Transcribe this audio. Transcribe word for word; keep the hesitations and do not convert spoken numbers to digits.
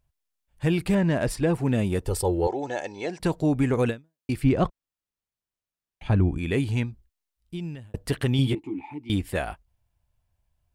هل كان أسلافنا يتصورون أن يلتقوا بالعلماء في أقرب يرحلوا إليهم؟ إنها التقنية الحديثة.